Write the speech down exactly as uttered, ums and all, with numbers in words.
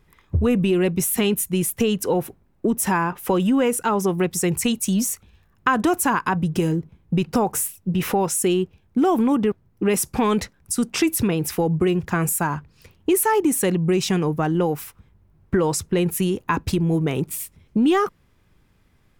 wey be represent the state of Utah for U S House of Representatives, her daughter Abigail be talks before say love no dey respond to treatment for brain cancer. Inside the celebration of her love plus plenty happy moments, Mia